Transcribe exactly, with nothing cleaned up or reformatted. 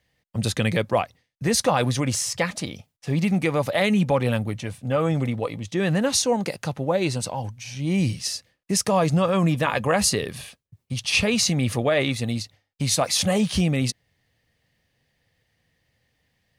I'm just going to go, right, this guy was really scatty. So he didn't give off any body language of knowing really what he was doing. Then I saw him get a couple of waves and I was like, oh, geez, this guy's not only that aggressive, he's chasing me for waves and he's he's like snaking and he's